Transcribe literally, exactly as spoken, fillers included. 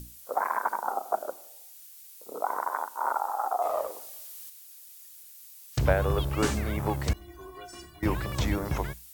Battle of good and evil, can evil, conjuring from